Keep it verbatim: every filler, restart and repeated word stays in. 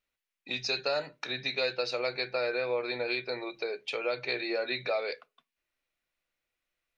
Hitzetan, kritika eta salaketa ere gordin egiten dute, txorakeriarik gabe.